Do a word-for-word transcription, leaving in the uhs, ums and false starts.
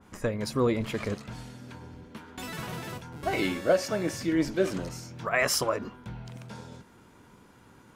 thing. It's really intricate. Hey, wrestling is serious business. Wrestling.